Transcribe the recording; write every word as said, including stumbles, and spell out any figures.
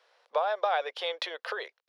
By and by they came to a creek.